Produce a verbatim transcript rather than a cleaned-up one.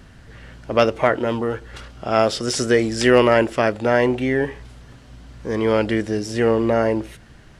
uh, by the part number. Uh, so this is the zero nine five nine gear, and then you want to do the zero nine